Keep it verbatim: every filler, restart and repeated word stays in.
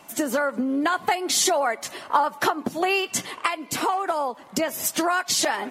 deserve nothing short of complete and total destruction.